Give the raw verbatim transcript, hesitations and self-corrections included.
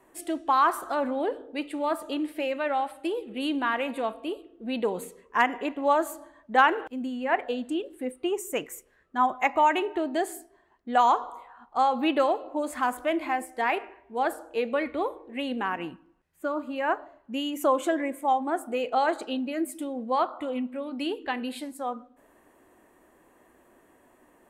to pass a rule which was in favor of the remarriage of the widows, and it was done in the year eighteen fifty-six. Now, according to this law, a widow whose husband has died was able to remarry. So, here the social reformers, they urged Indians to work to improve the conditions of